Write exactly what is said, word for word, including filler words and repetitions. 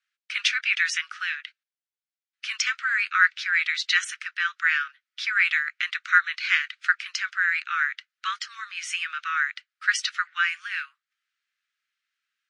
Contributors include Contemporary Art Curators Jessica Bell Brown, Curator and Department Head for Contemporary Art, Baltimore Museum of Art, Christopher Y. Liu.